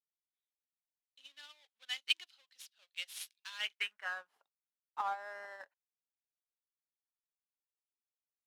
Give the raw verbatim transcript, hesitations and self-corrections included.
You know, when I think of Hocus Pocus, I think of our